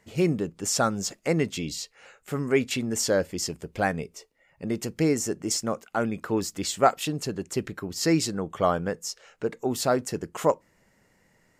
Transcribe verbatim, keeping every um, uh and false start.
hindered the sun's energies from reaching the surface of the planet, and it appears that this not only caused disruption to the typical seasonal climates, but also to the crop.